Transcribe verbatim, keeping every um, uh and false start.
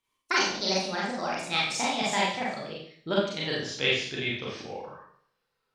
He lifted one of the boards and, after setting it aside carefully, looked into the space beneath the floor.